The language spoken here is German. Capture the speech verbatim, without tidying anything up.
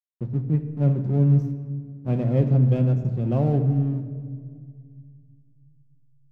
Das ist nichts mehr mit uns, meine Eltern werden das nicht erlauben.